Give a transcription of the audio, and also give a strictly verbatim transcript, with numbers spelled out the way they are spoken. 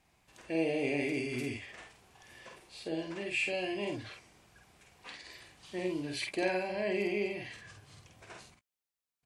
Hey, sun is shining in the sky.